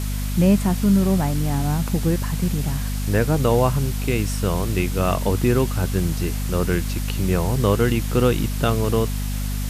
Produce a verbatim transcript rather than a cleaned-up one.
내 자손으로 말미암아 복을 받으리라. 내가 너와 함께 있어 네가 어디로 가든지 너를 지키며 너를 이끌어 이 땅으로